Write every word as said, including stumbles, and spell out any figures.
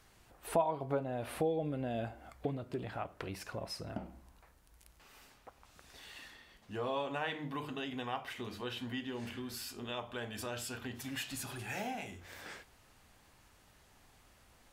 Farben, Formen und natürlich auch Preisklassen. Ja, nein, wir brauchen noch irgendeinen Abschluss. Weißt du, ein Video am Schluss und eine Abblende. Das heißt, so ein bisschen lustig, so ein bisschen, hey!